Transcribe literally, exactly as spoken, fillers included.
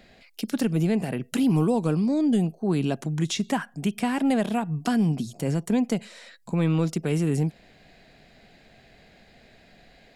che potrebbe diventare il primo luogo al mondo in cui la pubblicità di carne verrà bandita, esattamente come in molti paesi, ad esempio